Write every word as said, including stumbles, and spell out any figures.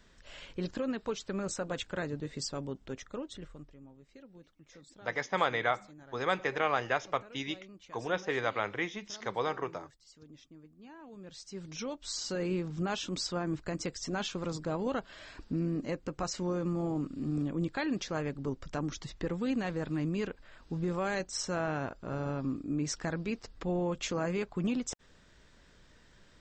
Электронная почта mail собачка радио дефис свобода точка ру, телефон прямого эфира будет включен сразу. D'aquesta manera, podem entendre l'enllaç peptídic com una sèrie de plans rígids que poden rotar. Сегодняшнего дня умер Стив Джобс, и в нашем с вами, в контексте нашего разговора, это по-своему уникальный человек был, потому что впервые, наверное, мир убивается э, и скорбит по человеку не лица.